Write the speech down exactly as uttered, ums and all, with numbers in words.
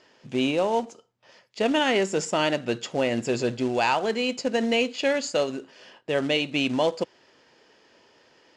Build. Gemini is a sign of the twins. There's a duality to the nature, so there may be multiple